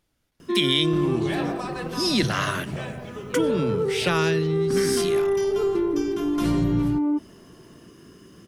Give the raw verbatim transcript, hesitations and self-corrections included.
顶一览众山小。